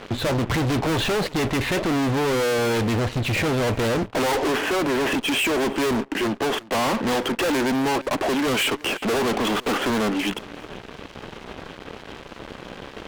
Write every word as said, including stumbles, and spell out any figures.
une sorte de prise de conscience qui a été faite au niveau euh, des institutions européennes? Alors au sein des institutions européennes, je ne pense pas, mais en tout cas l'événement a produit un choc, d'abord d'un conscience personnelle individuelle.